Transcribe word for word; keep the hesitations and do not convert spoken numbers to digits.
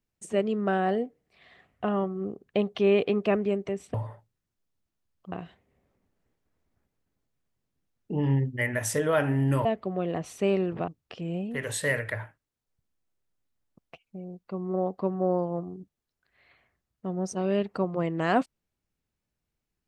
este animal, am, en qué, en qué ambiente está. Mm, En la selva no, Está como en la selva, ¿ok? pero cerca. Eh, como, como, vamos a ver, como en África.